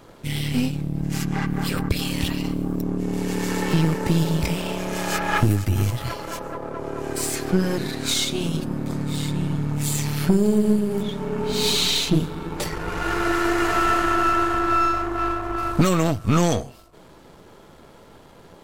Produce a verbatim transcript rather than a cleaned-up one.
Hey, iubire, iubire, iubire, sfârșit, sfârșit. Nu, nu, nu!